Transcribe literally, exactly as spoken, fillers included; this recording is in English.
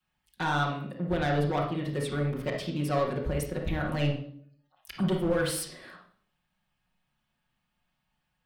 um, when I was walking into this room, we've got T Vs all over the place that apparently divorce